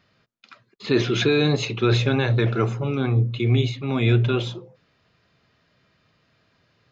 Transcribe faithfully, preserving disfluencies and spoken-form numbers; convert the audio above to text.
Se suceden situaciones de profundo intimismo y otros